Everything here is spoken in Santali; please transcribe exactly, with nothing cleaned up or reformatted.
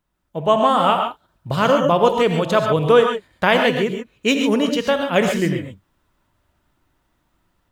ᱳᱵᱟᱢᱟ ᱟᱜ ᱵᱷᱟᱨᱚᱛ ᱵᱟᱵᱚᱫ ᱛᱮ ᱢᱚᱪᱟ ᱵᱚᱱᱫᱚᱭ ᱛᱟᱭ ᱞᱟᱹᱜᱤᱫ ᱤᱧ ᱩᱱᱤ ᱪᱮᱛᱟᱱ ᱟᱹᱲᱤᱥ ᱞᱤᱱᱟᱹᱧ ᱾